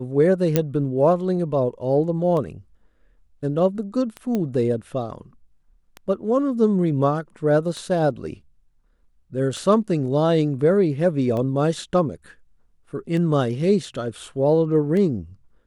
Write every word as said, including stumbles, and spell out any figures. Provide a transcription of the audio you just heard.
of where they had been waddling about all the morning, and of the good food they had found. But one of them remarked rather sadly, "There's something lying very heavy on my stomach, for in my haste I've swallowed a ring,